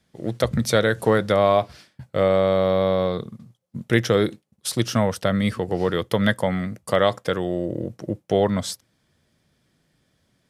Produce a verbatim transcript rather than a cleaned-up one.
utakmica, rekao je da uh, pričao slično ovo što je Miho govorio, o tom nekom karakteru, upornost.